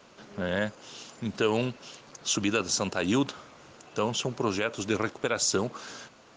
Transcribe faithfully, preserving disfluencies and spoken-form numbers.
né? Então, subida da Santa Hilda. Então, são projetos de recuperação